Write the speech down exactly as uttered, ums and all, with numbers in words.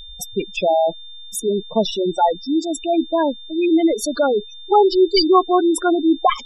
picture, some questions like, you just gave birth three minutes ago, when do you think your body's going to be back